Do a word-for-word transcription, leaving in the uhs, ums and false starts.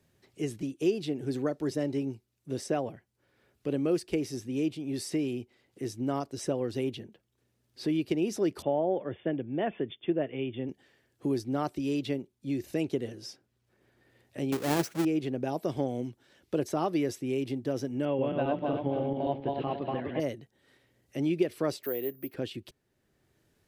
is the agent who's representing the seller. But in most cases, the agent you see is not the seller's agent. So you can easily call or send a message to that agent who is not the agent you think it is. And you ask the agent about the home, but it's obvious the agent doesn't know about the home off the top of their head. And you get frustrated because you can't.